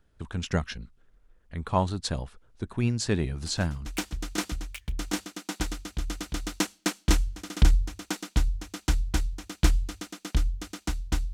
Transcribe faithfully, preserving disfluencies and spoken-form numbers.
of construction and calls itself the Queen City of the Sound.